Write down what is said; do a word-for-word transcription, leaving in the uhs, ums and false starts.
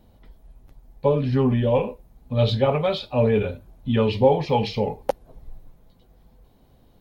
Pel juliol, les garbes a l'era i els bous al sol.